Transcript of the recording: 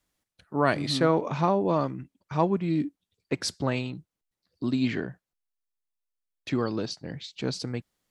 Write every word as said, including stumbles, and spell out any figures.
Right. Mm-hmm. So how um how would you explain leisure to our listeners, just to make